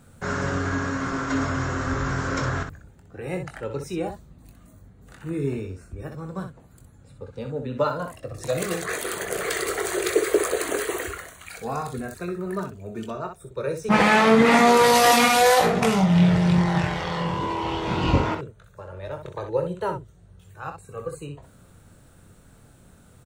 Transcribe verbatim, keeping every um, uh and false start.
Keren, sudah bersih ya. Wih, lihat teman-teman. Sepertinya mobil balap. Kita bersihkan dulu. Wah, benar sekali teman-teman. Mobil balap super racing. Warna merah perpaduan hitam. Mantap, sudah bersih.